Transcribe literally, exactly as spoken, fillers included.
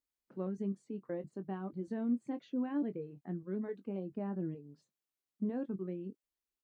closing secrets about his own sexuality and rumored gay gatherings. Notably,